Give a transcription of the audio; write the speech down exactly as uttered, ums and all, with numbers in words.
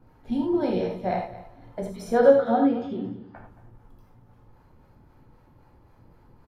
Tingling effect is pseudocognitive.